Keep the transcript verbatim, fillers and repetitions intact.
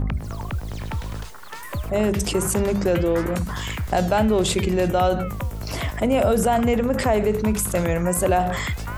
Evet, kesinlikle doğru. Yani ben de o şekilde daha hani özenlerimi kaybetmek istemiyorum. Mesela